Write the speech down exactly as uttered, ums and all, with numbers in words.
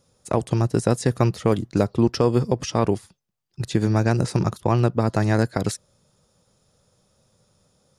Zautomatyzacja kontroli dla kluczowych obszarów, gdzie wymagane są aktualne badania lekarskie.